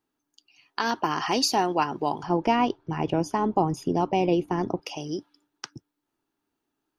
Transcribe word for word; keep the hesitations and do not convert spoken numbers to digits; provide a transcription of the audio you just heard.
亞爸喺上環皇后街買左三磅士多啤梨返屋企